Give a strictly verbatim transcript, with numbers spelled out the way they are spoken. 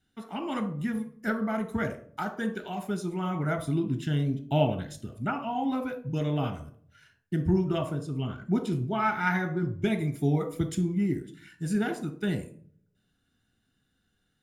I'm going to give everybody credit. I think the offensive line would absolutely change all of that stuff. Not all of it, but a lot of it. Improved offensive line, which is why I have been begging for it for two years. And see, that's the thing.